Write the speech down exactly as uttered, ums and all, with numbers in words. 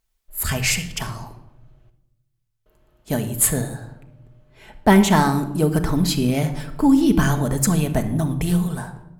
才睡着。有一次，班上有个同学故意把我的作业本弄丢了，